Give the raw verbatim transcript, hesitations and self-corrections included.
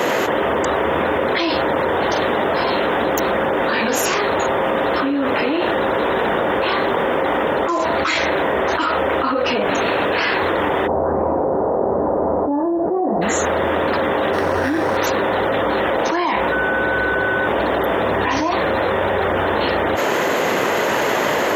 Hey, what was that? Are you okay? Yeah. Oh, oh, okay. Where? Are they?